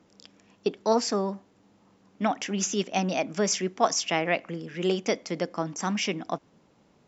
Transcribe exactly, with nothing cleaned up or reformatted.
it also not receive any adverse reports directly related to the consumption of